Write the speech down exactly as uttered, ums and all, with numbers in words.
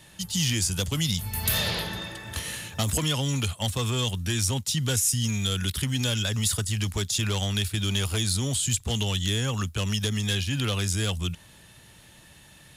mitigé cet après-midi. Un premier round en faveur des anti-bassines. Le tribunal administratif de Poitiers leur a en effet donné raison, suspendant hier le permis d'aménager de la réserve de